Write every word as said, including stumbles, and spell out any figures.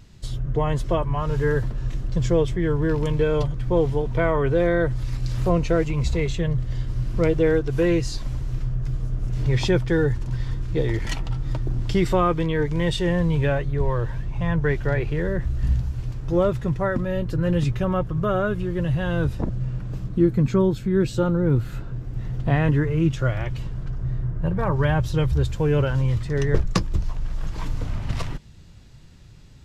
Blind spot monitor, controls for your rear window, twelve volt power there, phone charging station right there at the base, your shifter, you got your key fob in your ignition, you got your handbrake right here, glove compartment, and then as you come up above you're going to have your controls for your sunroof and your A track. That about wraps it up for this Toyota on the interior.